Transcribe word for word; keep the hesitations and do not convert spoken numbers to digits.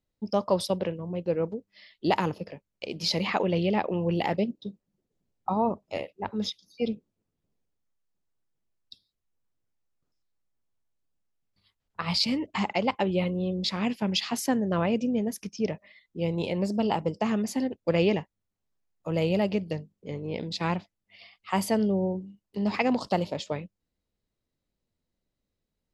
طاقة وصبر ان هم يجربوا. لا على فكرة دي شريحة قليلة واللي قابلته. اه آه، لا مش كتير. عشان ه- لا يعني مش عارفة، مش حاسة ان النوعية دي من الناس كتيرة. يعني النسبة اللي قابلتها مثلا قليلة، قليلة جدا، يعني مش عارفة. حاسة انه انه حاجة مختلفة شوية.